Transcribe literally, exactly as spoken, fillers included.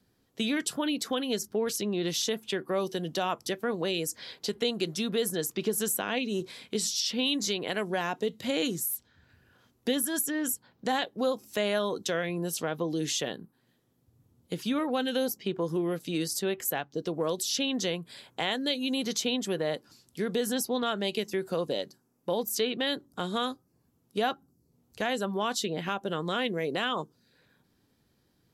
The year twenty twenty is forcing you to shift your growth and adopt different ways to think and do business because society is changing at a rapid pace. Businesses that will fail during this revolution. If you are one of those people who refuse to accept that the world's changing and that you need to change with it, your business will not make it through COVID. Bold statement? Uh-huh. Yep. Guys, I'm watching it happen online right now.